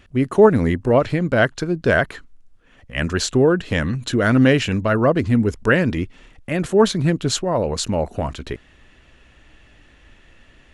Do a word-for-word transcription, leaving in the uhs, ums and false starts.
We accordingly brought him back to the deck and restored him to animation by rubbing him with brandy and forcing him to swallow a small quantity.